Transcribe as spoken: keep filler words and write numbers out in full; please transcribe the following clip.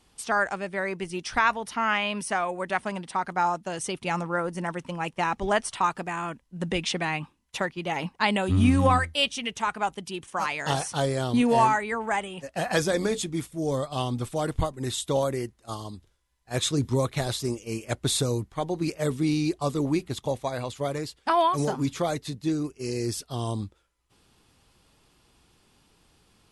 start of a very busy travel time. So we're definitely going to talk about the safety on the roads and everything like that. But let's talk about the big shebang, Turkey Day. I know you mm. are itching to talk about the deep fryers. I, I am. You and are. You're ready. As I mentioned before, um, the fire department has started um, actually broadcasting a episode probably every other week. It's called Firehouse Fridays. Oh, awesome. And what we try to do is um,